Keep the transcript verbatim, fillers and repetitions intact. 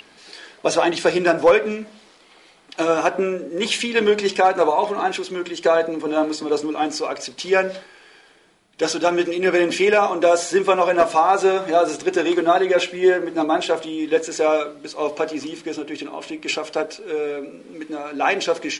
was wir eigentlich verhindern wollten. Äh, hatten nicht viele Möglichkeiten, aber auch Einschussmöglichkeiten, von daher mussten wir das null eins so akzeptieren. Das so dann mit einem individuellen Fehler, und das sind wir noch in der Phase, ja, das dritte Regionalligaspiel mit einer Mannschaft, die letztes Jahr bis auf Patti Siefkes natürlich den Aufstieg geschafft hat, äh, mit einer Leidenschaft gespielt.